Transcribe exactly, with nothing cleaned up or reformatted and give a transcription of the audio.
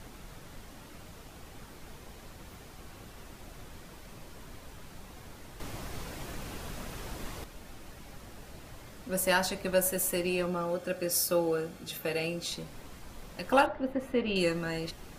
Você acha que você seria uma outra pessoa diferente? É claro que você seria, mas